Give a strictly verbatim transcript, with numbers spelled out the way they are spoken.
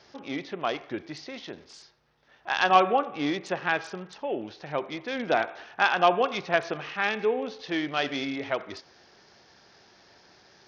I want you to make good decisions. And I want you to have some tools to help you do that. And I want you to have some handles to maybe help you